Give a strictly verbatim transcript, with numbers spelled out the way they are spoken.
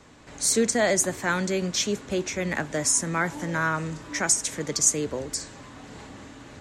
Suta is the founding chief patron of the Samarthanam Trust for the Disabled.